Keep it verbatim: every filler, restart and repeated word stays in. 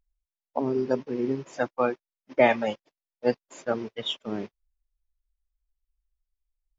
All the buildings suffered damage, with some destroyed.